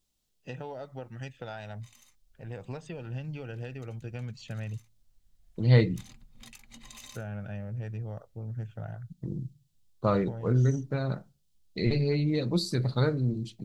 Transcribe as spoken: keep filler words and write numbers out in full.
ايه هو اكبر محيط في العالم؟ الاطلسي ولا الهندي ولا الهادي ولا المتجمد الشمالي؟ الهادي. فعلا ايوه، الهادي هو اكبر محيط في العالم. طيب قول لي كويس. انت، ايه هي، بص تخيل